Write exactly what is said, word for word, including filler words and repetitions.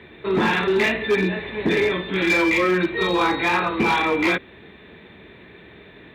A lot of lessons, they don't to their words, so I got a lot of weapons.